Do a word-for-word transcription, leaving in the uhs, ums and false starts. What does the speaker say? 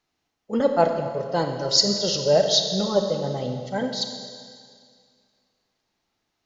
Una part important dels centres oberts no atenen a infants.